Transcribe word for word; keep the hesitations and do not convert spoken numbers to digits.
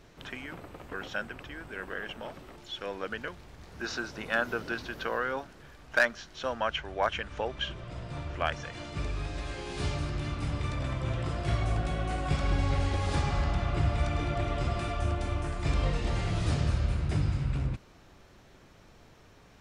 to you or send them to you. They're very small, so let me know. This is the end of this tutorial. Thanks so much for watching, folks. Fly safe.